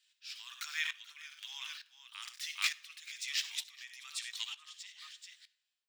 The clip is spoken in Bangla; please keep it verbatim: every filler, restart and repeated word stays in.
সরকারের বদলের পর আর্থিক ক্ষেত্র থেকে যে সমস্ত নেতিবাচক খবর আসছে